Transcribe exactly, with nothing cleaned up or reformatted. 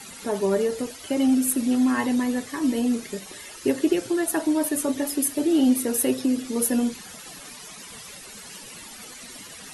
agora e eu tô querendo seguir uma área mais acadêmica. E eu queria conversar com você sobre a sua experiência. Eu sei que você não